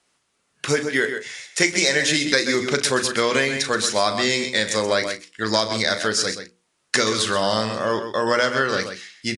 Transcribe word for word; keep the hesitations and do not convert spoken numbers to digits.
put your take the energy that you would put towards building, towards lobbying, and if the, like your lobbying efforts like goes wrong or or whatever, like you